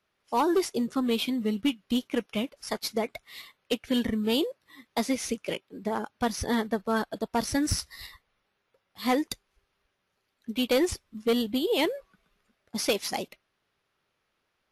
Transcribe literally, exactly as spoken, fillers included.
all this information will be decrypted such that it will remain as a secret. The person, uh, the uh, the person's health details will be in a safe side.